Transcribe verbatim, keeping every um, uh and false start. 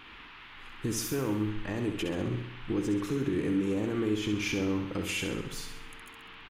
His film "Anijam" was included in the animation Show of Shows.